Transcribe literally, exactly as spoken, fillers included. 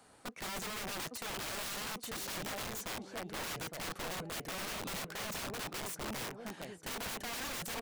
경쟁력을 맞추어 나가는 주시면서 우리의 대표로 대통령을 평가했습니다. 대통령은